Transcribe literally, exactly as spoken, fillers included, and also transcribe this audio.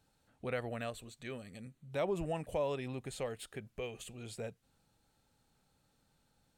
what everyone else was doing. And that was one quality LucasArts could boast, was that